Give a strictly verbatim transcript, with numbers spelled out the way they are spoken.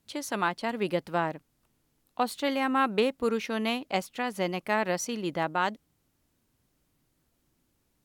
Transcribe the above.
છે સમાચાર વિગતવાર. ઓસ્ટ્રેલિયામાં બે પુરુષોને એસ્ટ્રાઝેનેકા રસી લીધા બાદ